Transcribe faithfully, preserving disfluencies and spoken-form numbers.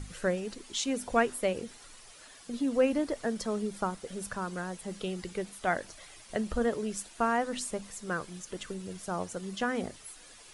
afraid. She is quite safe." And he waited until he thought that his comrades had gained a good start, and put at least five or six mountains between themselves and the giants.